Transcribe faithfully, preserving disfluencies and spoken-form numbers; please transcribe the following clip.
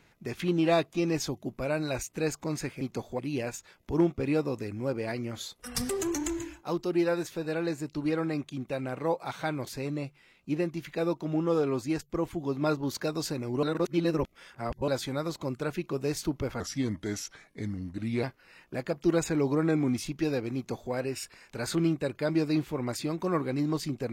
definirá quiénes ocuparán las tres consejerías por un periodo de nueve años. Autoridades federales detuvieron en Quintana Roo a Jano Sene, identificado como uno de los diez prófugos más buscados en Europa relacionados con tráfico de estupefacientes en Hungría. La captura se logró en el municipio de Benito Juárez, tras un intercambio de información con organismos internacionales